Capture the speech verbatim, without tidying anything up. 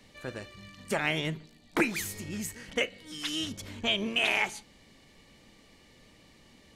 For the giant beasties that eat and gnash